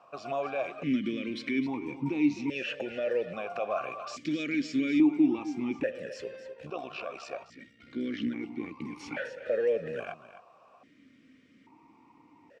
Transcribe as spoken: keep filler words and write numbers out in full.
Розмовляй на белорусской мове. Дай знижку народные товары. Створи свою уласную пятницу. Долучайся. Кожная пятница. Родная.